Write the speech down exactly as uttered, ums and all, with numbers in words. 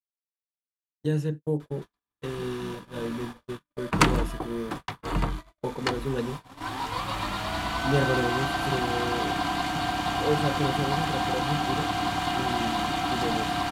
Y hace poco, eh, realmente fue como hace como poco menos de un año, mi hermano me mostró, o sea, conocemos otra por Argentina y, y vemos